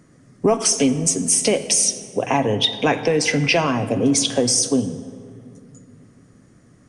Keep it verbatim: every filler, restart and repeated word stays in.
Rock spins and steps were added, like those from jive and East Coast swing.